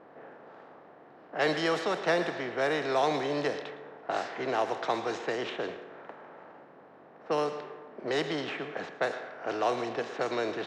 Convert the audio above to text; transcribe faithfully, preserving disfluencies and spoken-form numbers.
And we also tend to be very long-winded uh, in our conversation. So maybe you should expect a long-winded sermon this